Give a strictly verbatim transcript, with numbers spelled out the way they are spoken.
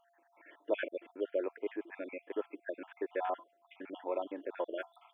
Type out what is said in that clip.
Claro, desde lo que es el entrenamiento del hospital, no es que sea el mejor ambiente laboral,